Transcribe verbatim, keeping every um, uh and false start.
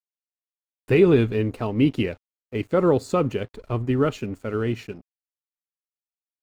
They live in Kalmykia, a federal subject of the Russian Federation.